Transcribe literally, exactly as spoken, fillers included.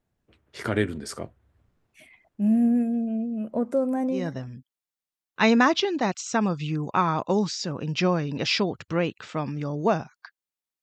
惹かれるんですか？うーん、大人に Hear な them. I imagine that some of you are also enjoying a short break from your work.